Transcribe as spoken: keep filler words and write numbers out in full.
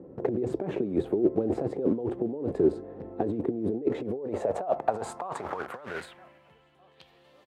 It can be especially useful when setting up multiple monitors, as you can use a mix you've already set up as a starting point for others.